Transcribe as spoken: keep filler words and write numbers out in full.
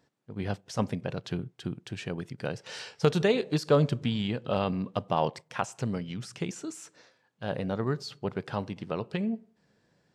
we have something better to, to, to share with you guys. So today is going to be um, about customer use cases. Uh, in other words, what we're currently developing.